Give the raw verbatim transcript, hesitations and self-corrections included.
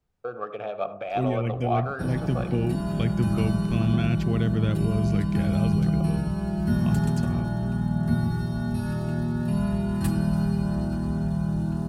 We're gonna have a battle oh, yeah, like in the, the water. Like, like the like... boat, like the boat um, match, whatever that was. Like yeah, that was like a little off the top.